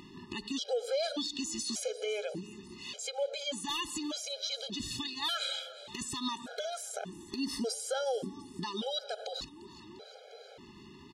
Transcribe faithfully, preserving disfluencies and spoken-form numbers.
para que os governos que se sucederam se mobilizassem no sentido de frear essa matança em função da luta por